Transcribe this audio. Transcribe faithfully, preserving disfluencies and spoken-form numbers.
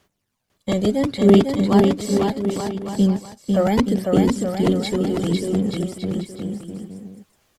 I didn't read what's in parentheses due to this.